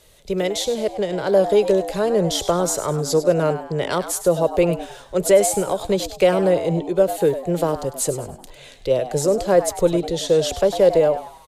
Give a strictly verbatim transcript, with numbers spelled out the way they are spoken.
Die Menschen hätten in aller Regel keinen Spaß am sogenannten Ärztehopping und säßen auch nicht gerne in überfüllten Wartezimmern. Der gesundheitspolitische Sprecher der